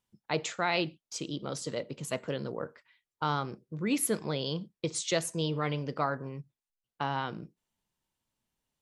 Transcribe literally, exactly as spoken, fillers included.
I tried to eat most of it because I put in the work. Um, recently, it's just me running the garden, um,